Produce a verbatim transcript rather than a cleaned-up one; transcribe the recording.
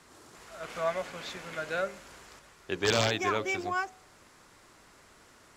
Apparemment faut suivre madame. Aidez-la, aidez-la. Regardez-moi.